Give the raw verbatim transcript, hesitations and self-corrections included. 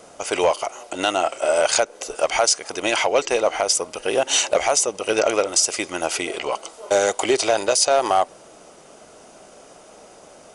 في الواقع ان انا اخذت ابحاث اكاديميه حولتها الى ابحاث تطبيقيه، الابحاث التطبيقيه اقدر ان استفيد منها في الواقع. كليه الهندسه مع